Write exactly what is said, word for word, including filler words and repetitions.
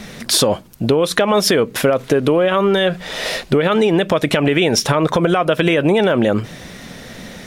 Så, då ska man se upp för att då är han, då är han inne på att det kan bli vinst. Han kommer ladda för ledningen nämligen.